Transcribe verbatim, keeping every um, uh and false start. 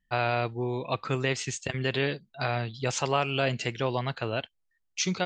e, bu akıllı ev sistemleri e, yasalarla entegre olana kadar. Çünkü